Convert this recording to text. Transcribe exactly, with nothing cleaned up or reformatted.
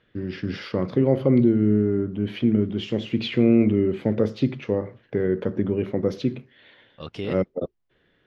Je, je- je suis un très grand fan de, de films de science-fiction, de fantastique, tu vois, de catégorie fantastique. Ok.